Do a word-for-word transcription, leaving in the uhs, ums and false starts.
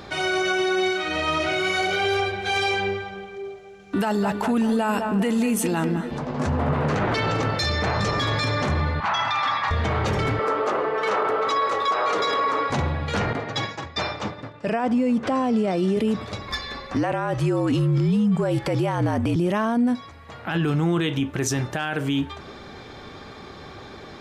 Dalla culla dell'Islam. Radio Italia I R I B, la radio in lingua italiana dell'Iran, ha l'onore di presentarvi